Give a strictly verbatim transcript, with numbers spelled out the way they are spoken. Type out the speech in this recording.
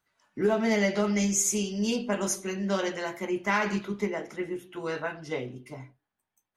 L'uomo e le donne insigni per lo splendore della carità e di tutte le altre virtù evangeliche.